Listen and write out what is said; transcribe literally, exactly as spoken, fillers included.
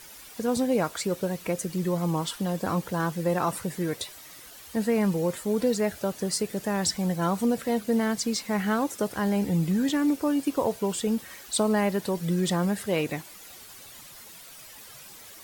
Het was een reactie op de raketten die door Hamas vanuit de enclave werden afgevuurd. Een V N-woordvoerder zegt dat de secretaris-generaal van de Verenigde Naties herhaalt dat alleen een duurzame politieke oplossing zal leiden tot duurzame vrede.